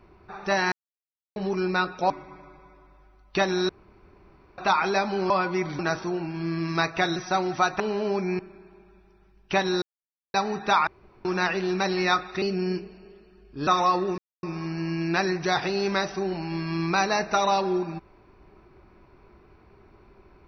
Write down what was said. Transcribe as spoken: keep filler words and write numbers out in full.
حتى المقام كلا تعلمون وبرن ثم كلا سوف تكون كلا لو تعلمون علم اليقين لرون الجحيم ثم لترون